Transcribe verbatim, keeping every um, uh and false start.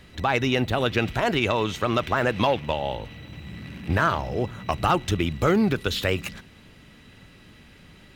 by the intelligent pantyhose from the planet Maltball. Now, about to be burned at the stake,